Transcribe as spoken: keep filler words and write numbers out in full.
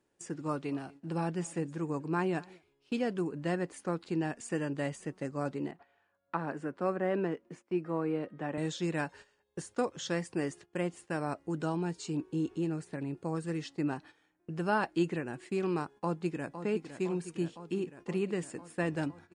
godina, dvadeset drugog maja hiljadu devetsto sedamdesete. godine, a za to vreme stigao je da režira sto šesnaest predstava u domaćim i inostranim pozorištima, dva igrana filma, odigra pet filmskih i trideset sedam